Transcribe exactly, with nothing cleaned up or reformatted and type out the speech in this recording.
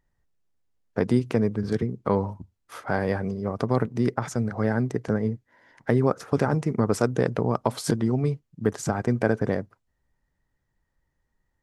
فدي كانت بالنسبة لي اه فيعني يعتبر دي أحسن هواية عندي، إن أنا إيه، أي وقت فاضي عندي ما بصدق اللي هو أفصل يومي بساعتين تلاتة لعب.